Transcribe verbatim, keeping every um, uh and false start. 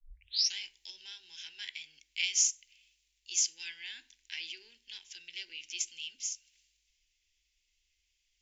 Syed Omar Mohamed and S. Iswaran. Are you not familiar with these names?